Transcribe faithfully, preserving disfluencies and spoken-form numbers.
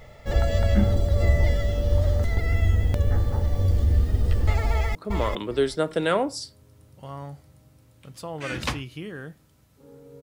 Come on, but there's nothing else? Well, that's all that I see here.